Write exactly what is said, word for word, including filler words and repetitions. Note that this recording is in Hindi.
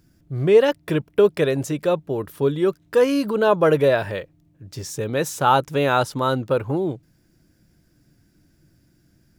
मेरा क्रिप्टोकरेंसी का पोर्टफ़ोलियो कई गुना बढ़ गया है, जिससे मैं सातवें आसमान पर हूँ।